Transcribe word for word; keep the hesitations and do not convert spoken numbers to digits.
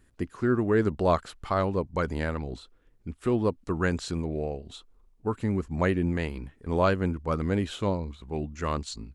They cleared away the blocks piled up by the animals and filled up the rents in the walls, working with might and main, enlivened by the many songs of old Johnson.